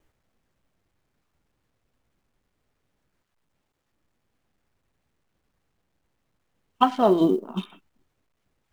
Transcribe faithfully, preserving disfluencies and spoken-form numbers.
حصل.